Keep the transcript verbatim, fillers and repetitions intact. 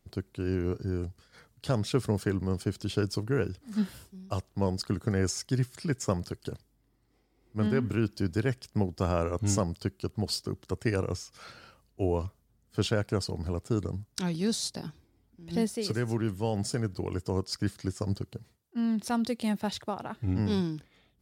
tycker ju, är, kanske från filmen Fifty Shades of Grey, mm. att man skulle kunna ge skriftligt samtycke. Men mm. det bryter ju direkt mot det här att mm. samtycket måste uppdateras och försäkras om hela tiden. Ja, just det. Mm. Precis. Så det vore ju vansinnigt dåligt att ha ett skriftligt samtycke. Mm, samtycke är en färskvara. Mm. Mm.